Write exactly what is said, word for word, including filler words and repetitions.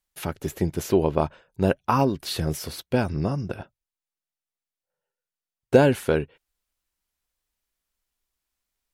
faktiskt inte sova när allt känns så spännande. Därför